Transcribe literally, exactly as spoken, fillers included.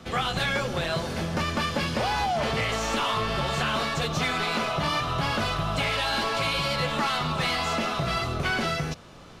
Brother Will. This song goes out to Judy. Dedicated from Vince.